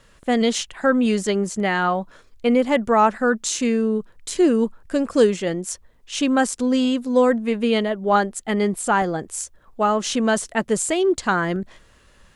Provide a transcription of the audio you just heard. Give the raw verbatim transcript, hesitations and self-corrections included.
finished her musings now, and it had brought her to two conclusions. She must leave Lord Vivian at once and in silence, while she must at the same time